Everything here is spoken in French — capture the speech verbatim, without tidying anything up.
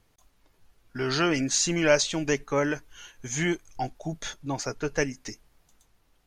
Le jeu est une simulation d'école vue en coupe dans sa totalité.